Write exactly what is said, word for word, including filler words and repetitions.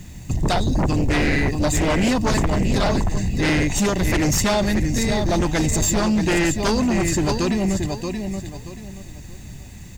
tal donde la ciudadanía puede encontrar eh, georreferenciadamente la localización de todos los observatorios.